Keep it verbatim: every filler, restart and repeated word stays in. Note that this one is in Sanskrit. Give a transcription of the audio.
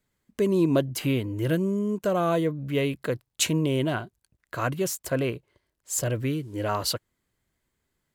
कम्पेनीमध्ये निरन्तरायव्ययिकछिन्नेन कार्यस्थले सर्वे निरासक्ताः।